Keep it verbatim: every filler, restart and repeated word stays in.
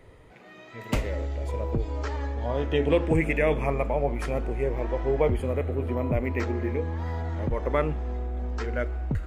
সেইবিলাকে আৰু তাৰপিছত আকৌ মই টেবুলত পঢ়ি কেতিয়াও ভাল নাপাওঁ মই বিচনাত পঢ়িয়ে ভাল পাওঁ সৰুৰ পৰা বিচনাতে পঢ়ো যিমান দামী টেবুল দিলোঁ আৰু বৰ্তমান এইবিলাক